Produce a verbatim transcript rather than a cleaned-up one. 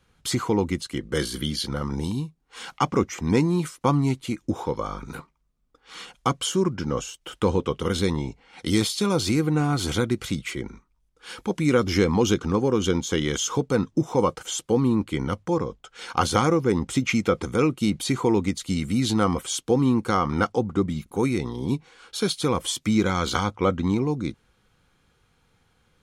psychologicky bezvýznamný a proč není v paměti uchován. Absurdnost tohoto tvrzení je zcela zjevná z řady příčin. Popírat, že mozek novorozence je schopen uchovat vzpomínky na porod a zároveň přičítat velký psychologický význam vzpomínkám na období kojení, se zcela vzpírá základní logiku.